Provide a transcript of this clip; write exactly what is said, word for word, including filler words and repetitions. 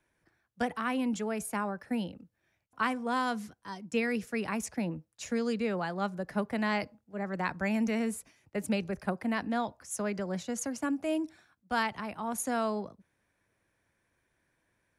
but I enjoy sour cream. I love uh, dairy-free ice cream, truly do. I love the coconut, whatever that brand is, that's made with coconut milk, Soy Delicious or something. But I also